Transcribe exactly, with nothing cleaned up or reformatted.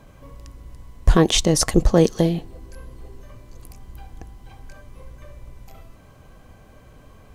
punch this completely.